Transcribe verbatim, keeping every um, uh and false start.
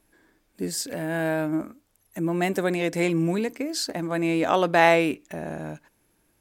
Dus uh, en momenten wanneer het heel moeilijk is en wanneer je allebei uh,